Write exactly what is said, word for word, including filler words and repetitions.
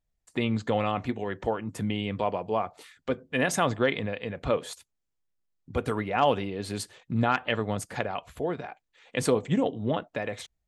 things going on, people reporting to me and blah, blah, blah. But, and that sounds great in a, in a post. But the reality is, is not everyone's cut out for that. And so if you don't want that extra